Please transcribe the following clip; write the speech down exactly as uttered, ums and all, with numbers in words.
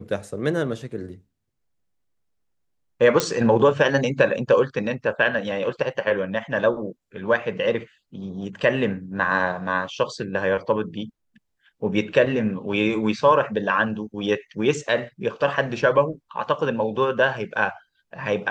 بتحصل منها المشاكل دي. هي بص، الموضوع فعلا انت انت قلت ان انت فعلا يعني قلت حته حلوه، ان احنا لو الواحد عرف يتكلم مع مع الشخص اللي هيرتبط بيه، وبيتكلم وي- ويصارح باللي عنده، ويت- ويسأل، ويختار حد شبهه، اعتقد الموضوع ده هيبقى هيبقى